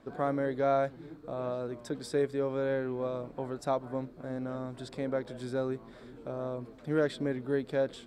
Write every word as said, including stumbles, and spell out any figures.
The primary guy, uh, they took the safety over there, to, uh, over the top of him, and uh, just came back to Gisele. Uh, he actually made a great catch.